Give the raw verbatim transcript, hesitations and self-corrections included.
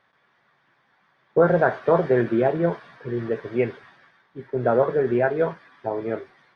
Fue redactor del diario "El Independiente" y fundador del diario "La Unión".